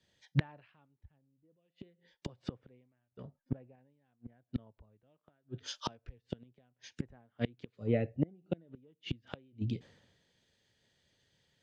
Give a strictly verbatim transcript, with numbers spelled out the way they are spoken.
در هم تنیده باشه با سفره مردم، وگرنه این امنیت ناپایدار خواهد بود. هایپرسونیک هم به تنهایی کفایت نمیکنه و یا چیزهای دیگه.